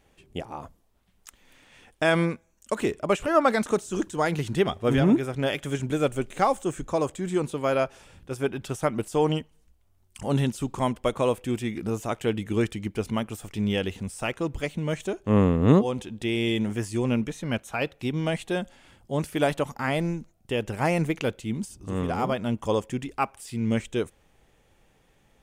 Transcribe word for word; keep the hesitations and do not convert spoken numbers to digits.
Ja. Ähm, okay, aber springen wir mal ganz kurz zurück zum eigentlichen Thema. Weil mhm. wir haben gesagt, ne, Activision Blizzard wird gekauft, so für Call of Duty und so weiter. Das wird interessant mit Sony. Und hinzu kommt bei Call of Duty, dass es aktuell die Gerüchte gibt, dass Microsoft den jährlichen Cycle brechen möchte mhm. und den Visionen ein bisschen mehr Zeit geben möchte und vielleicht auch einen der drei Entwicklerteams, so viele mhm. arbeiten an Call of Duty, abziehen möchte.